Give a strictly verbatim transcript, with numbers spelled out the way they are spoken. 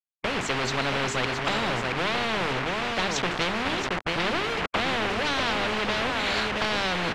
face. It was one of those like, oh, like, whoa, that's within me? Really? Oh, wow, you know? Um,